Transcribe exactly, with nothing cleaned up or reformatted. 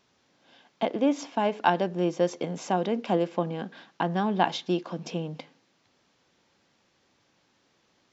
at least five other blazes in Southern California are now largely contained